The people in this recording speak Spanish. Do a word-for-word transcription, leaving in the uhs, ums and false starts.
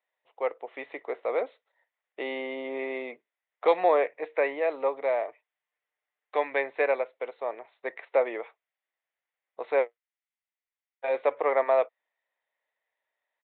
cuerpo físico esta vez, y cómo esta I A logra convencer a las personas de que está viva. O sea, está programada